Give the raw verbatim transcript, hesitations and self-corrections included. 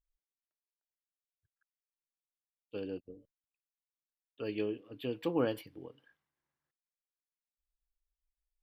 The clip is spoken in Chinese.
对对对对，有就中国人挺多的。